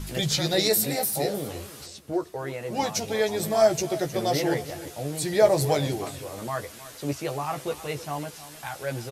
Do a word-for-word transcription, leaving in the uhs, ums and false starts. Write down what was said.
Причина есть следствие. Ой, что-то я не знаю, что-то как-то наша вот семья развалилась.